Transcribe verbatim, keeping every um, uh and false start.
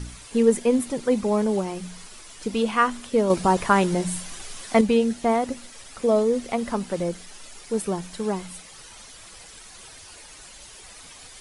He was instantly borne away, to be half killed by kindness, and being fed, clothed, and comforted, was left to rest.